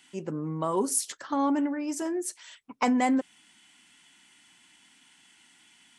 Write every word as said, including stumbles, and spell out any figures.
the most common reasons. And then the